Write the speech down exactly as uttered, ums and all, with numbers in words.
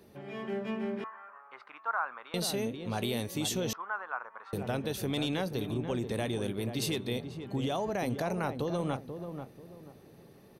Escritora almeriense, María Enciso es una de las representantes femeninas del grupo literario del veintisiete, cuya obra encarna toda una